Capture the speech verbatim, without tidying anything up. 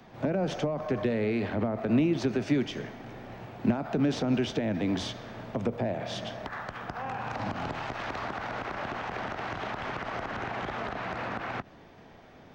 Let us talk today about the needs of the future, not the misunderstandings of the past.